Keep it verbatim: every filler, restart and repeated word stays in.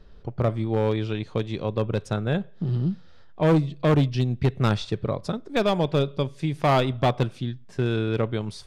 poprawiło, jeżeli chodzi o dobre ceny. Mhm. Origin piętnaście procent. Wiadomo, to, to FIFA i Battlefield robią